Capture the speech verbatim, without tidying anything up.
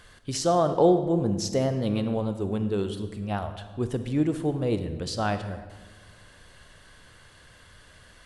He saw an old woman standing in one of the windows looking out, with a beautiful maiden beside her.